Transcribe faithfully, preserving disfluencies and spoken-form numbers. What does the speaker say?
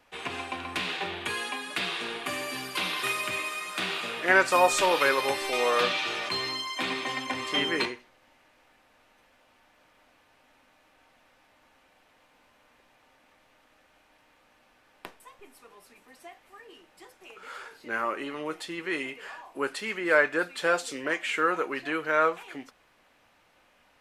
And it's also available for T V. Now, even with T V, with T V I did test and make sure that we do have